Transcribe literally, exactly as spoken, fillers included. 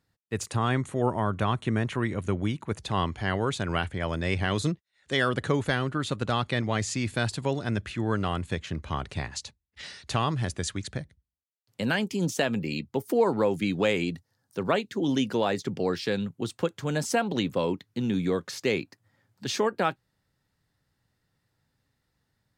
It's time for our documentary of the week with Tom Powers and Raphaela Nehausen. They are the co-founders of the Doc N Y C Festival and the Pure Nonfiction Podcast. Tom has this week's pick. In nineteen seventy, before Roe v. Wade, the right to a legalized abortion was put to an assembly vote in New York State. The short doc